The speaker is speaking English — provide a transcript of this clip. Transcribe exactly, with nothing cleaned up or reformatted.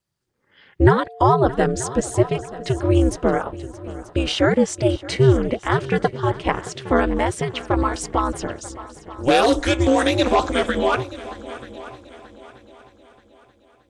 Not all of them specific to Greensboro. Be sure to stay tuned after the podcast for a message from our sponsors. Well, good morning and welcome everyone.